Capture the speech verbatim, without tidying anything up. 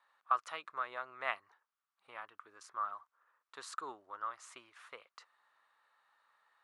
I'll take my young men," he added with a smile, "to school when I see fit."